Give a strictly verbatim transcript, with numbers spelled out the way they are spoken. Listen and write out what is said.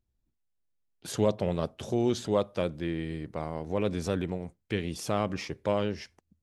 Soit t'en as trop, soit t'as des, bah, voilà, des aliments périssables, je sais pas.